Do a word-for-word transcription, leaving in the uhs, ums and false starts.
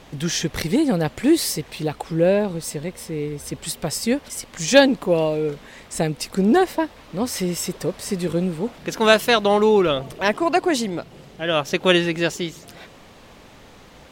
Douche privée, il y en a plus. Et puis la couleur, c'est vrai que c'est, c'est plus spacieux. C'est plus jeune, quoi. C'est un petit coup de neuf. Hein. Non, c'est, c'est top, c'est du renouveau. Qu'est-ce qu'on va faire dans l'eau, là ? Un cours d'aquagym. Alors, c'est quoi les exercices ?